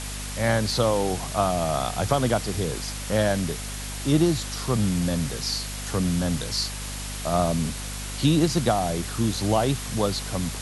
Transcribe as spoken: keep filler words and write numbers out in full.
And so uh, I finally got to his, and it is tremendous, tremendous. Um, he is a guy whose life was completely